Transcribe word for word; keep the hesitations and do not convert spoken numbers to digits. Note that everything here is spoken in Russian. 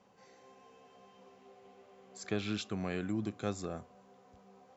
скажи что моя люда коза